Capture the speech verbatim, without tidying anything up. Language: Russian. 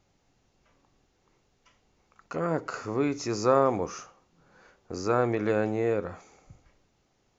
как выйти замуж за миллионера